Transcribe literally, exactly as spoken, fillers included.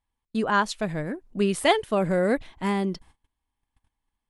You asked for her, we sent for her, and